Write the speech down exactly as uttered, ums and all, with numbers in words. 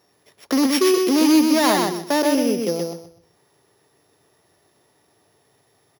Включи Меридиан, старые видео.